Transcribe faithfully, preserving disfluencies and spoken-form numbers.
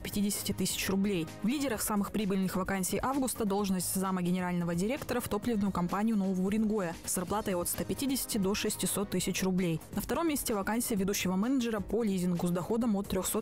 пятьдесят тысяч рублей. В лидерах самых прибыльных вакансий августа должность зама генерального директора в топливную компанию Нового Уренгоя с зарплатой от ста пятидесяти до шестисот тысяч рублей. На втором месте вакансия ведущего менеджера по лизингу с доходом от трёхсот